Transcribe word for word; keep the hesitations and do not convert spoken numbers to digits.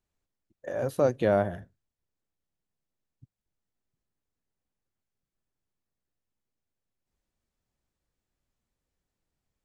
ऐसा क्या है?